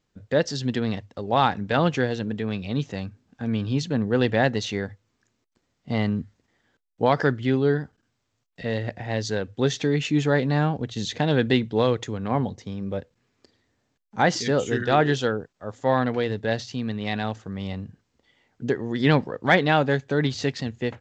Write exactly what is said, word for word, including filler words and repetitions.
Betts has been doing a lot, and Bellinger hasn't been doing anything. I mean, he's been really bad this year. And Walker Buehler uh, has uh, blister issues right now, which is kind of a big blow to a normal team. But I still, the Dodgers are, are far and away the best team in the N L for me. And, you know, right now they're thirty-six and fifty.